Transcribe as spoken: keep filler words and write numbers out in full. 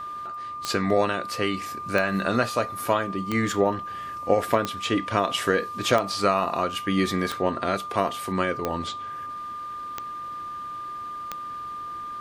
some worn out teeth, then unless I can find a used one or find some cheap parts for it, the chances are I'll just be using this one as parts for my other ones.